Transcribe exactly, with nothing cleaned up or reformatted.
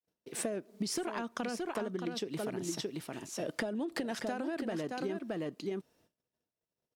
فبسرعة قررت طلب اللجوء لفرنسا. كان ممكن أختار غير بلد, غير بلد